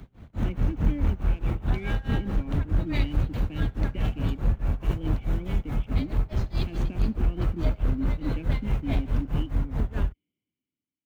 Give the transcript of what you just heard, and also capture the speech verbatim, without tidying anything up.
My sister and father seriously involved with a man who spent a decade battling heroin addiction, has seven felony convictions, and just completed an eight-year